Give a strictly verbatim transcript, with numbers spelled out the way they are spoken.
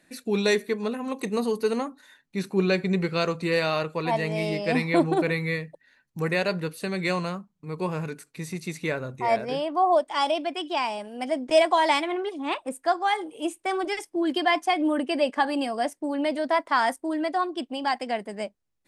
School life के मतलब हम लोग कितना सोचते थे ना कि स्कूल लाइफ कितनी बेकार होती है यार, कॉलेज जाएंगे ये अरे करेंगे वो करेंगे। बट यार अब जब से मैं गया हूँ ना, मेरे को हर किसी चीज की याद आती है यार। अरे वो होता, अरे पता क्या है, मतलब तेरा कॉल आया ना, मैंने बोला है इसका कॉल, इसने मुझे स्कूल के बाद शायद मुड़ के देखा भी नहीं होगा। स्कूल में जो था था, स्कूल में तो हम कितनी बातें करते थे।